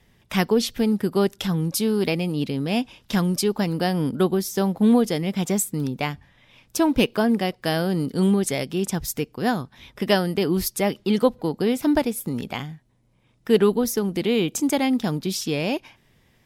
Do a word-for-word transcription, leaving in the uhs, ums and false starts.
가고 싶은 그곳 경주라는 이름의 경주관광 로고송 공모전을 가졌습니다. 총 백 건 가까운 응모작이 접수됐고요. 그 가운데 우수작 일곱 곡을 선발했습니다. 그 로고송들을 친절한 경주시에